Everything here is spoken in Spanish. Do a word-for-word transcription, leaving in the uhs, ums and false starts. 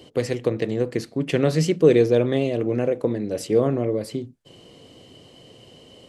pues el contenido que escucho. No sé si podrías darme alguna recomendación o algo así.